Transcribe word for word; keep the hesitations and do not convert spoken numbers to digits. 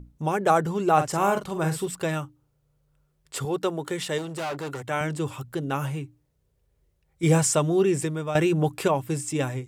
मां ॾाढो लाचारु थो महसूसु कयां, छो त मूंखे शयुनि जा अघ घटाइण जो हक़ नाहे। इहा समूरी ज़िमेवारी मुख्य आफ़ीस जी आहे।